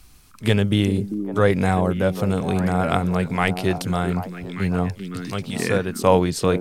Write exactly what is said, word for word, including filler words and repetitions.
gonna be right now are definitely not on like my kid's mind, you know. Like you said, it's always like